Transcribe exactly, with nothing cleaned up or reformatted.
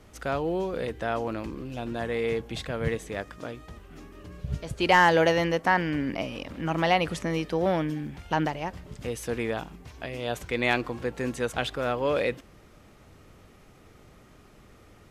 Azkagu eta, bueno, landare pixka bereziak, bai. Ez dira lore dendetan e, normalean ikusten ditugun landareak? Ez hori da, e, azkenean kompetentzia asko dago, et